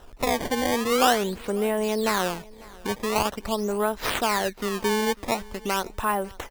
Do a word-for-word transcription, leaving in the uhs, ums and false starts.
Thus remained alone for nearly an hour, looking out upon the rough sides and gloomy top of Mount Pilot.